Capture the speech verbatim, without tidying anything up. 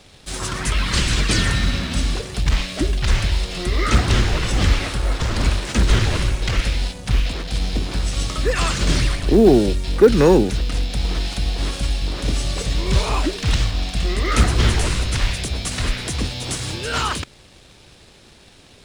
Ooh, good move.